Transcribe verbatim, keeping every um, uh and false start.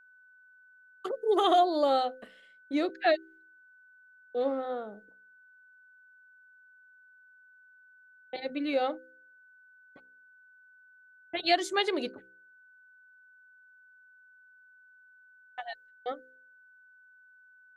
Allah Allah. Yok öyle. Oha. E, biliyorum. Sen yarışmacı mı gittin?